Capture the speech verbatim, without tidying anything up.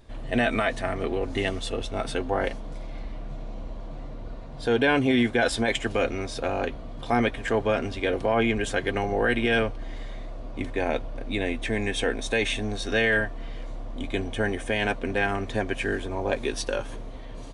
And at nighttime it will dim so it's not so bright. So down here you've got some extra buttons, uh, climate control buttons. You got a volume just like a normal radio. You've got, you know, you turn to certain stations there. You can turn your fan up and down, temperatures and all that good stuff.